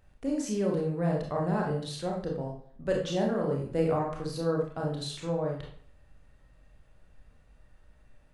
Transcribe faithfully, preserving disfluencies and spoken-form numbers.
Things yielding rent are not indestructible, but generally they are preserved undestroyed.